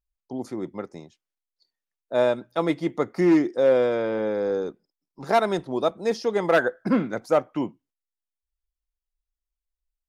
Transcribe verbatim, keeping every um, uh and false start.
pelo Filipe Martins. Uh, é uma equipa que uh, raramente muda. Neste jogo em Braga, apesar de tudo,